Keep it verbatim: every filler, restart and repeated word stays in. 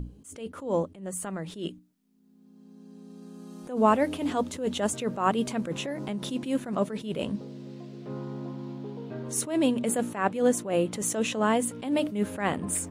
Stay cool in the summer heat. The water can help to adjust your body temperature and keep you from overheating. Swimming is a fabulous way to socialize and make new friends.